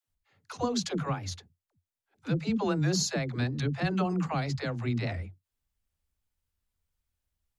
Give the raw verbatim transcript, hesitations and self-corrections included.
Close to Christ. The people in this segment depend on Christ every day.